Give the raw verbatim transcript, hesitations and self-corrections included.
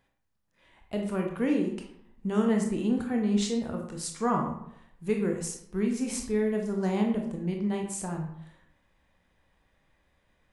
Edvard Grieg, known as the incarnation of the strong, vigorous, breezy spirit of the land of the midnight sun,